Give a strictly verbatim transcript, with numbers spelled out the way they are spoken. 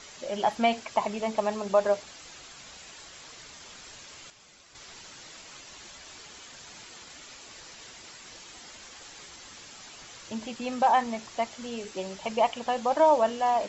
الاسماك تحديدا كمان من بره. انتي تيم بقى انك تاكلي يعني تحبي اكل طيب بره ولا